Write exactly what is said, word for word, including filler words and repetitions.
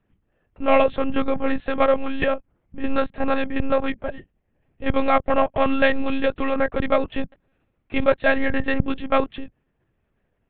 ନଳ ସଂଯୋଗ ଭଳି ସେବାର ମୂଲ୍ୟ ଭିନ୍ନ ସ୍ଥାନରେ ଭିନ୍ନ ହୋଇପାରେ ଏବଂ ଆପଣ ଅନଲାଇନ୍ ମୂଲ୍ୟ ତୁଳନା କରିବା ଉଚିତ କିମ୍ବା ଚାରିଆଡ଼େ ଯାଇ ବୁଝିବା ଉଚିତ।